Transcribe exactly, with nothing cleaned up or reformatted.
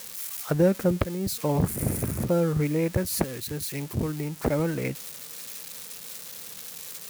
Other companies offer related services including travel agents.